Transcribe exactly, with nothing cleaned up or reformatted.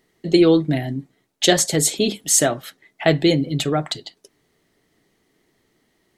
said the old man, just as he himself had been interrupted.